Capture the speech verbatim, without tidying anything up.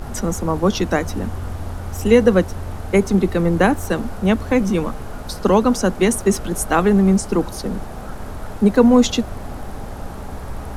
на самого читателя. Следовать этим рекомендациям необходимо в строгом соответствии с представленными инструкциями. Никому из читателей